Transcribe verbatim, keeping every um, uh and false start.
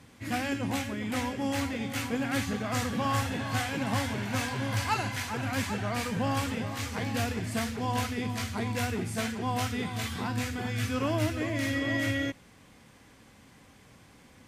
خلهم يلوموني بالعشق عرفوني، خلهم يلوموني بالعشق عرفوني، حيدر يسموني حيدر يسموني هذي ما يدروني.